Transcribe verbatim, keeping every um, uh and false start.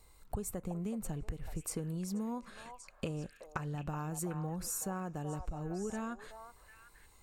Questa tendenza al perfezionismo è alla base mossa dalla paura